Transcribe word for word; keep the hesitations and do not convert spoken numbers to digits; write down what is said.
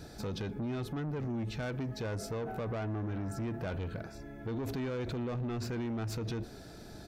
ساجد نیازمند رویکردی جذاب و برنامه‌ریزی دقیق است. به گفته آیت الله ناصری مساجد